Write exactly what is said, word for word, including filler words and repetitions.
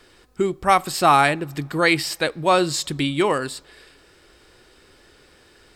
who prophesied of the grace that was to be yours.